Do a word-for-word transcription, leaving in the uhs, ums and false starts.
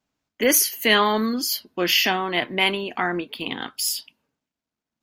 This films was shown at many army camps.